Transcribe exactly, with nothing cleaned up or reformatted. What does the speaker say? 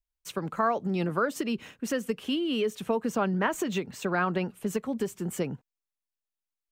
from Carleton University, who says the key is to focus on messaging surrounding physical distancing.